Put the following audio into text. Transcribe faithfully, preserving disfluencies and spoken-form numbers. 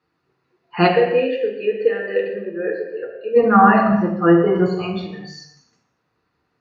Haggerty studierte an der University of Illinois und lebt heute in Los Angeles.